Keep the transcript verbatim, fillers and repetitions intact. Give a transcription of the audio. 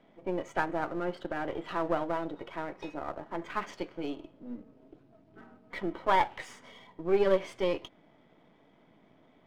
The thing that stands out the most about it is how well-rounded the characters are. They're fantastically mm. complex, realistic.